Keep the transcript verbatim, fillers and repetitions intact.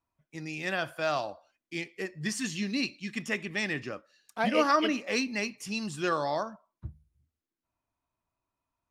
in the N F L, it, it, this is unique. You can take advantage of. You know I, it, how many it, eight and eight teams there are?